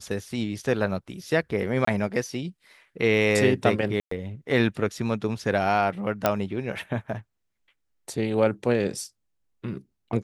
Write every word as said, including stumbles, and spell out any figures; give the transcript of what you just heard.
sé si viste la noticia, que me imagino que sí, Sí, eh, de también. que el próximo Doom será Robert Downey junior Sí, igual pues, mm,